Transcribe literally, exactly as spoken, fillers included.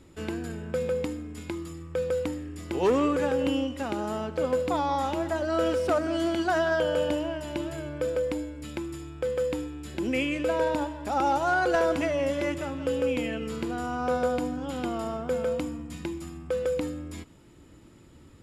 ஊரங்காது பாடல் சொல்ல நீலா காலமேகம் எல்லாம்